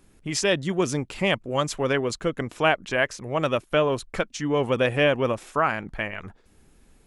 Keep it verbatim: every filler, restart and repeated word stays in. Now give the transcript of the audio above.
He said you was in camp once where they was cooking flapjacks and one of the fellows cut you over the head with a frying pan.